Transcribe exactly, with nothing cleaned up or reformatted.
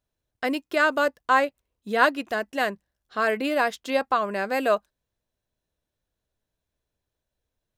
आनी क्या बात आय ह्या गितांतल्यान हार्डी राष्ट्रीय पावंड्यावेलो